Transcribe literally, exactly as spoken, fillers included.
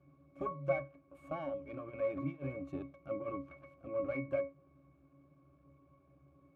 put that form, you know, when I rearrange it, I'm going to, I'm going to write that